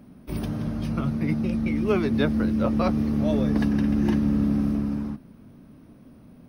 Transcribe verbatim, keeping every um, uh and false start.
You live it different, dog. Always.